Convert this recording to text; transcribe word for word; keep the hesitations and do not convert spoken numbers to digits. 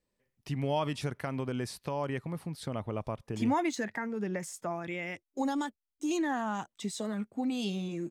ti muovi cercando delle storie? Come funziona quella parte lì? Ti muovi cercando delle storie. Una mattina ci sono alcuni